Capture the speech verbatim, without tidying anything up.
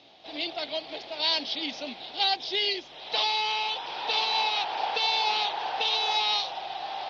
Im Hintergrund müsste Rahn schießen. Rahn schießt. Tor! Tor! Tor! Tor!